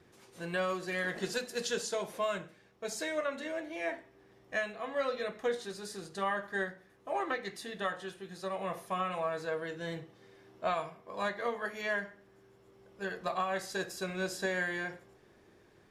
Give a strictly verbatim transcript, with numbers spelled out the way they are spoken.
the nose area, because it's, it's just so fun. But see what I'm doing here? And I'm really going to push this. This is darker. I don't want to make it too dark just because I don't want to finalize everything. Uh, like over here, the, the eye sits in this area.